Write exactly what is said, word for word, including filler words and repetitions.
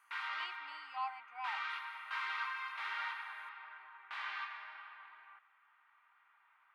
Leave me your address.